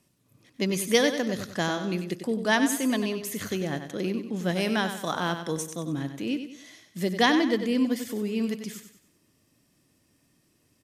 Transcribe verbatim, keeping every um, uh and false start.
במסגרת המחקר נבדקו גם סימנים פסיכיאטריים, ובהם ההפרעה הפוסט-טראומטית, וגם מדדים רפואיים ותפקודיים.